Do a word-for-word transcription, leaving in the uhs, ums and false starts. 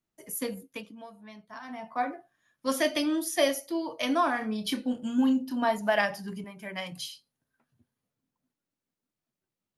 você tem que movimentar, né, a corda, você tem um cesto enorme, tipo, muito mais barato do que na internet.